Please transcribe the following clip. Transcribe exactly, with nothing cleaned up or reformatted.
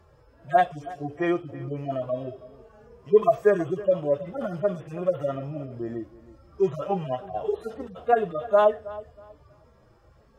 Dati okeyo to bongo na bango. Yo ba faire de temps moi. Moi na nzambe tinoba za na mungu belé. Oza omaka. O soki bakali bakali.